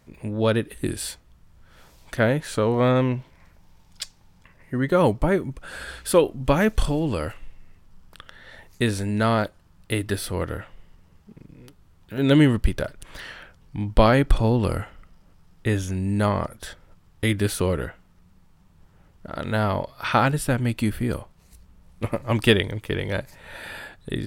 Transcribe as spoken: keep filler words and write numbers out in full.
what it is. Okay, so um, here we go. Bi- so bipolar is not a disorder. Let me repeat that. Bipolar is not a disorder. Uh, now, how does that make you feel? I'm kidding. I'm kidding. I,